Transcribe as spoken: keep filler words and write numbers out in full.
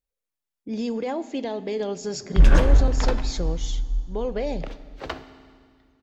Lliureu finalment els escriptors als censors. Molt bé!